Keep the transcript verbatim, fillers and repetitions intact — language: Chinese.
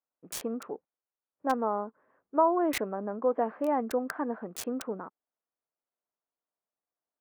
清楚。那么，猫为什么能够在黑暗中看得很清楚呢？